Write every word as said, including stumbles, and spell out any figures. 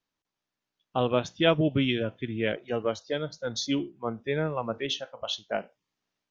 El bestiar boví de cria i el bestiar en extensiu mantenen la mateixa capacitat.